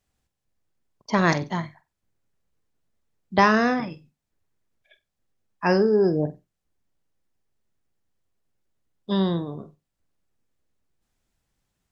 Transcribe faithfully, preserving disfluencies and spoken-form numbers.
ใช่ใช่ได้เอออืม